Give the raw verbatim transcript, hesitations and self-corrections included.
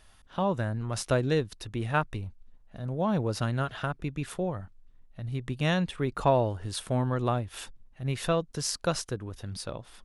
How then must I live to be happy? And why was I not happy before? And he began to recall his former life, and he felt disgusted with himself.